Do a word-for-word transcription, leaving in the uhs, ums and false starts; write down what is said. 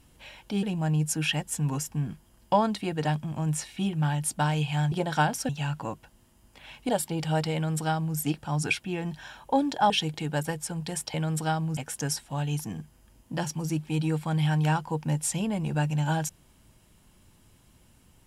die Zeremonie zu schätzen wussten. Und wir bedanken uns vielmals bei Herrn Generalsoldat Jakob. Wir das Lied heute in unserer Musikpause spielen und auch geschickte Übersetzung des in unserer Textes vorlesen. Das Musikvideo von Herrn Jakob mit Szenen über Generals